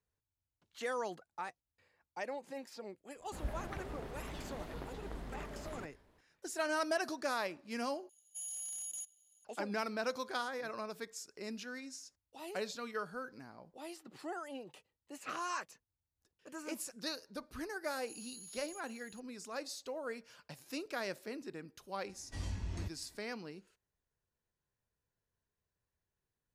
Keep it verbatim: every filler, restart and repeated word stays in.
Gerald, I I don't think some... Wait, also, why would I put wax on it? Why would I put wax on it? Listen, I'm not a medical guy, you know? Also, I'm not a medical guy. I don't know how to fix injuries. Why is, I just know you're hurt now. Why is the printer ink this hot? It doesn't... It's the, the printer guy, he came out here, he told me his life story. I think I offended him twice with his family.